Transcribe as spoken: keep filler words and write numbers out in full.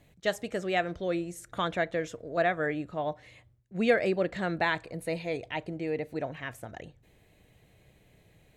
just because we have employees, contractors, whatever you call, we are able to come back and say, hey, I can do it if we don't have somebody.